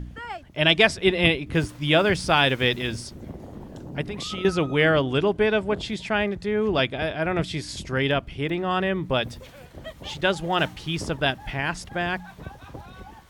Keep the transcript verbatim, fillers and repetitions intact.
And I guess because the other side of it is, I think she is aware a little bit of what she's trying to do. Like, I, I don't know if she's straight up hitting on him, but she does want a piece of that past back.